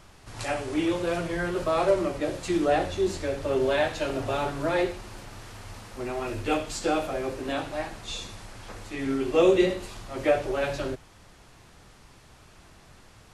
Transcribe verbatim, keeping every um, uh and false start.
Got a wheel down here on the bottom. I've got two latches. Got the latch on the bottom right. When I want to dump stuff, I open that latch. To load it, I've got the latch on the